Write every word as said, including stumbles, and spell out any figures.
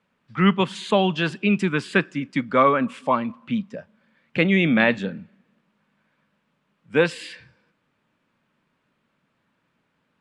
group of soldiers into the city to go and find Peter. Can you imagine? This